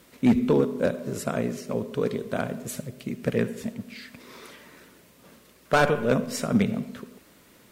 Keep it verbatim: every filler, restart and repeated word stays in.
e todas as autoridades aqui presentes. Para o lançamento,